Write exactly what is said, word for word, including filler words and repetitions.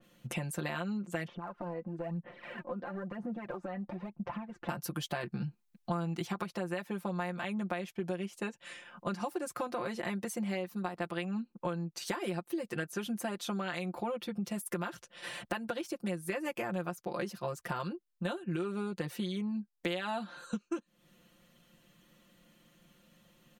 kennenzulernen, sein Schlafverhalten sein und anhand dessen vielleicht auch seinen perfekten Tagesplan zu gestalten. Und ich habe euch da sehr viel von meinem eigenen Beispiel berichtet und hoffe, das konnte euch ein bisschen helfen, weiterbringen. Und ja, ihr habt vielleicht in der Zwischenzeit schon mal einen Chronotypentest gemacht. Dann berichtet mir sehr, sehr gerne, was bei euch rauskam. Ne? Löwe, Delfin, Bär.